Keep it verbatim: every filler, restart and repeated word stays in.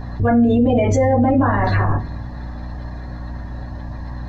วันนี้เมเนเจอร์ไม่มาค่ะ